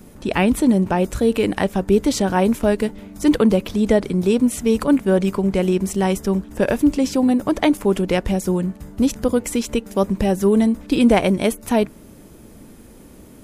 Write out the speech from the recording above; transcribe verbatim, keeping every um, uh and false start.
Die einzelnen Beiträge in alphabetischer Reihenfolge sind untergliedert in Lebensweg und Würdigung der Lebensleistung, Veröffentlichungen und ein Foto der Person. Nicht berücksichtigt wurden Personen, die in der N S-Zeit